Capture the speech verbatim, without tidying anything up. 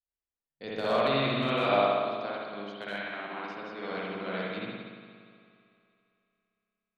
Eta hori nola uztartu euskararen normalizazio helburuarekin?